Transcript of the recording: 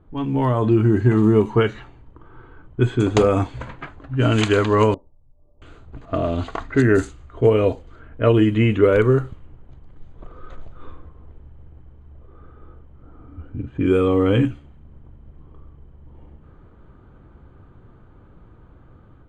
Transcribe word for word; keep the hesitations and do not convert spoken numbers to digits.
One more I'll do here, here real quick. This is uh, Johnny Devereaux uh, trigger coil L E D driver. You can see that all right.